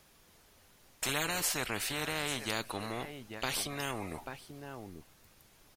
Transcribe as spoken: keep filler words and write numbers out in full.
Clara se refiere a ella como "Página uno".